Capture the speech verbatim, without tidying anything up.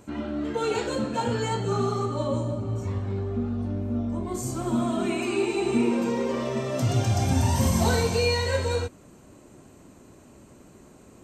Voy a contarle a todos cómo soy. Hoy quiero